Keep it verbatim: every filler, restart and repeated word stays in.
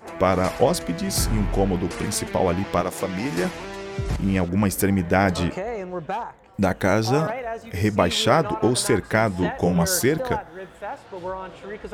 para hóspedes e um cômodo principal ali para a família. Em alguma extremidade da casa, rebaixado ou cercado com uma cerca.